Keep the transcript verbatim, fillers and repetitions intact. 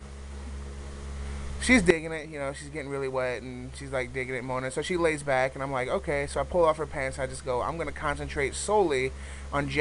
she's digging it, you know, she's getting really wet, and she's like digging it, moaning. So she lays back, and I'm like, okay. So I pull off her pants, and I just go, I'm going to concentrate solely on